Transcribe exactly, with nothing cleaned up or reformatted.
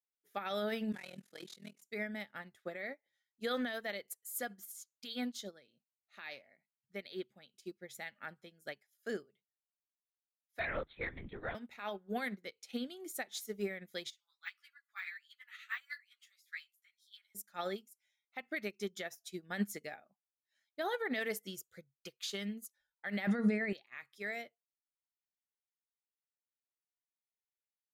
following my inflation experiment on Twitter, you'll know that it's substantially higher than eight point two percent on things like food. Federal Chairman Jerome Powell warned that taming such severe inflation will likely require even higher interest rates than he and his colleagues had predicted just two months ago. Y'all ever notice these predictions are never very accurate?